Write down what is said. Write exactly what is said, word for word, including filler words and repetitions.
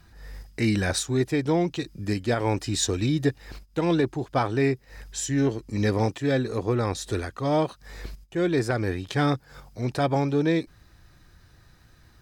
Et il a souhaité donc des garanties solides dans les pourparlers sur une éventuelle relance de l'accord que les Américains ont abandonné.